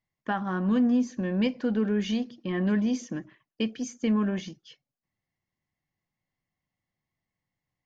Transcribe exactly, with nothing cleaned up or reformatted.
par un monisme méthodologique et un holisme épistémologique.